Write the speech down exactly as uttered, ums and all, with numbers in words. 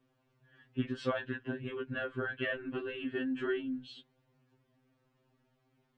He decided that he would never again believe in dreams.